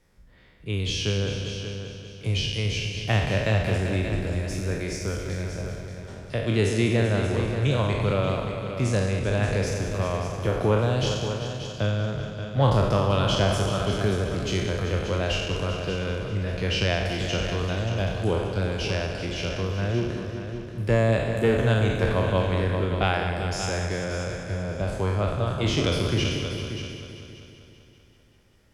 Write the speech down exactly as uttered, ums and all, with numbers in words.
És, és, és elke, elkezded építeni ezt az egész történetet. Ugye ez régen nem volt. Mi, amikor a tizennégyben elkezdtük a gyakorlást, mondhattam volna a srácoknak, hogy közvetítsétek a gyakorlásokat mindenki a saját kis csatornáján, mert volt saját kis csatornájuk, de, de ők nem hittek abban, hogy ebből bármi összeg befolyhatna, és igazuk is.